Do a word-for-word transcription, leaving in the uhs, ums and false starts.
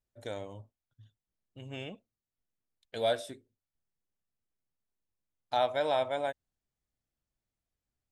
Legal. Uhum. Eu acho. Ah, vai lá, vai lá.